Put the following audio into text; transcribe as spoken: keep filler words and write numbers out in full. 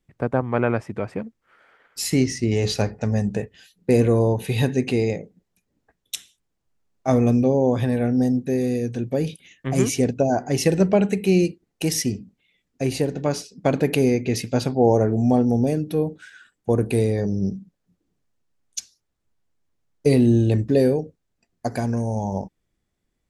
¿Está tan mala la situación? Sí, sí, exactamente. Pero fíjate que hablando generalmente del país, hay Ujú. cierta, hay cierta parte que, que sí. Hay cierta pas- parte que, que sí pasa por algún mal momento, porque mm, el empleo acá no.